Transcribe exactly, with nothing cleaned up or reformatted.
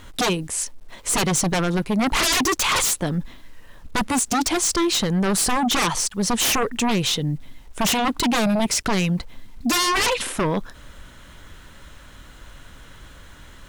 Gigs, said Isabella, looking up. How I detest them! But this detestation, though so just, was of short duration, for she looked again and exclaimed, Delightful!